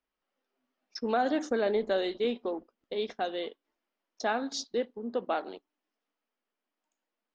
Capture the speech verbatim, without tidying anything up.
Su madre fue la nieta de Jay Cooke e hija de Charles D. Barney.